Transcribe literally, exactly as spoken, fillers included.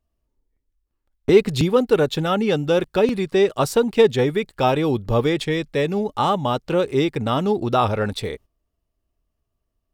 એક જીવંત રચનાની અંદર કઈ રીતે અસંખ્ય જૈવિક કાર્યો ઉદ્ભવે છે તેનું આ માત્ર એક નાનું ઉદાહરણ છે.